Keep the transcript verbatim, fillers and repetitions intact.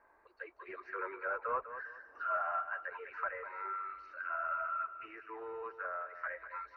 I podíem fer una mica de tot, a tenir diferents pisos, diferents